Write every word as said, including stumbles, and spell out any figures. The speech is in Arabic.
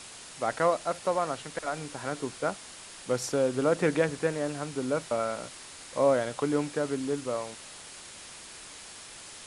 بعد كده وقفت طبعا عشان كان عندي امتحانات وبتاع. بس دلوقتي رجعت تاني يعني الحمد لله. ف اه يعني كل يوم كده بالليل بقى